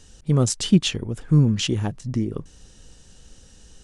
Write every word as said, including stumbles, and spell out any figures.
He must teach her with whom she had to deal.